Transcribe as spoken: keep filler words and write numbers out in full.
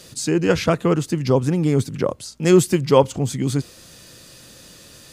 cedo e achar que eu era o Steve Jobs, e ninguém é o Steve Jobs. Nem o Steve Jobs conseguiu ser...